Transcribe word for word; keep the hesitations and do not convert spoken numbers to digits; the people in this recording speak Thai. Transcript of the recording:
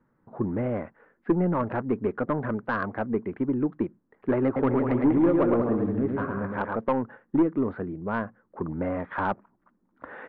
คุณแม่ซึ่งแน่นอนครับเด็กๆก็ต้องทำตามครับเด็กๆที่เป็นลูกติดหลายๆคนอายุเยอะกว่าโรสลินด้วยซ้ำนะครับก็ต้องเรียกโรสลินว่าคุณแม่ครับ